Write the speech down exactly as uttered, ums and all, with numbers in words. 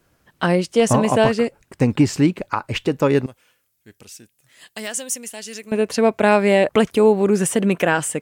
A ještě já jsem no, myslela, že... ten kyslík a ještě to jedno vyprsit. A já jsem si myslela, že řeknete třeba právě pleťovou vodu ze sedmi krásek.